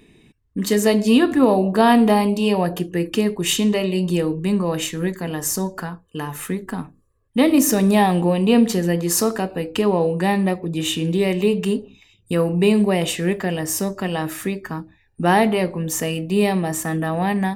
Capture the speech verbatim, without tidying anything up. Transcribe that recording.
Mchezaji yupi wa Uganda ndiye wa kipekee kushinda ligi ya ubingwa wa shirika la soka la Afrika? Dennis Onyango ndiye mchezaji soka pekee wa Uganda kujishindia ligi ya ubingwa ya shirika la soka la Afrika baada ya kumsaidia Masandawana